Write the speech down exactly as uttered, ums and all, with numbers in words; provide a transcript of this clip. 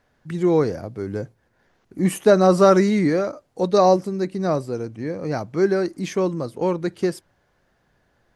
Biri o ya böyle. Üstten azar yiyor. O da altındakini azar ediyor. Ya böyle iş olmaz. Orada kes.